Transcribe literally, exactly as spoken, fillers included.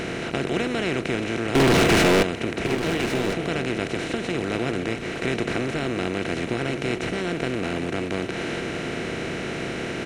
아, 오랜만에 이렇게 연주를 하는 것 같아서 좀 되게 떨리고 손가락이 이렇게 후들성이 올라고 하는데 그래도 감사한 마음을 가지고 하나님께 찬양한다는 마음으로 한번